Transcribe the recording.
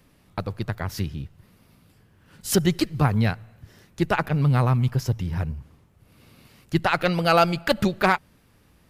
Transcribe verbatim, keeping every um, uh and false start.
atau kita kasihi. Sedikit banyak kita akan mengalami kesedihan. Kita akan mengalami kedukaan.